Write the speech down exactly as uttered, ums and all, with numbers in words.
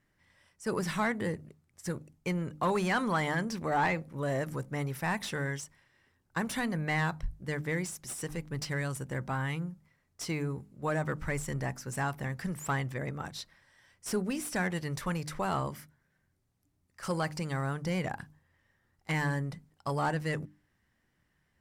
So it was hard to, so in O E M land where I live with manufacturers, I'm trying to map their very specific materials that they're buying to whatever price index was out there and couldn't find very much. So we started in twenty twelve collecting our own data. And a lot of it